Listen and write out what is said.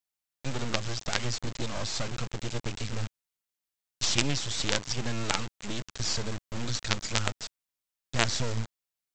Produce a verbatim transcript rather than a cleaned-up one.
über den Laufe des Tages mit ihren Aussagen kaputt, da denke ich mir, ich schäme mich so sehr, dass ich in einem Land lebt, das einen Bundeskanzler hat, der so